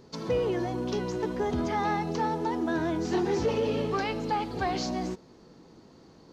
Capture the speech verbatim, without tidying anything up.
Feeling keeps the good times on my mind. Summer's Eve brings back freshness.